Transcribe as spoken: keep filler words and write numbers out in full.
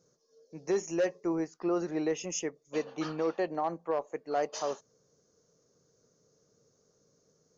This led to his close relationship with the noted non-profit Lighthouse.